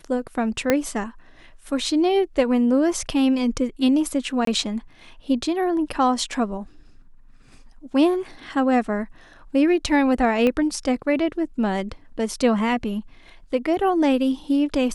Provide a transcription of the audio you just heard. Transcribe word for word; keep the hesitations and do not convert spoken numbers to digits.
look from Teresa, for she knew that when Louis came into any situation, he generally caused trouble. When, however, we returned with our aprons decorated with mud, but still happy, the good old lady heaved a